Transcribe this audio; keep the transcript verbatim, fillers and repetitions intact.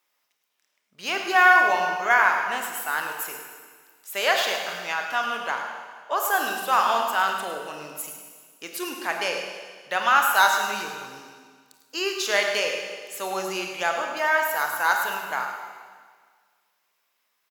Bie biara wɔ mbra a ne nsesaa no te. Sɛ yɛhwɛ ahweatam no da, ɔsan nso a ɔntanto wɔ hɔ no nti, etum ka dɛ dɛm asase no yɛ huni. Ikyerɛ dɛ sɛ wɔdze aduaba biara sɛ asase no da